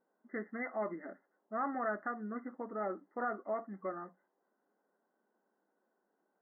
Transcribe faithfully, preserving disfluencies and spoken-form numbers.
چشمه آبی هست و من مرتب نوک خود را پر از آب میکنم